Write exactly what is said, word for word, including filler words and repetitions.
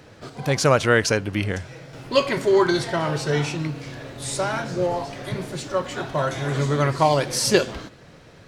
Thanks so much. Very excited to be here. Looking forward to this conversation. Sidewalk Infrastructure Partners, and we're going to call it S I P.